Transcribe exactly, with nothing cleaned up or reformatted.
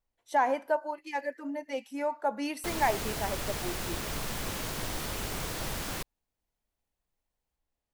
शाहिद कपूर की अगर तुमने देखी हो, कबीर सिंह आई थी शाहिद कपूर की।